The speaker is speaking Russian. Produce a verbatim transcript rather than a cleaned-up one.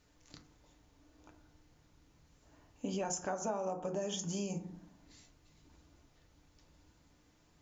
я сказала подожди